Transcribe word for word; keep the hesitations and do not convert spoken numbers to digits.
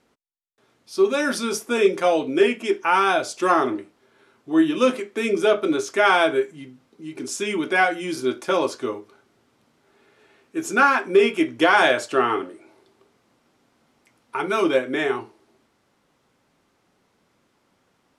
So there's this thing called naked eye astronomy, where you look at things up in the sky that you, you can see without using a telescope. It's not naked guy astronomy. I know that now.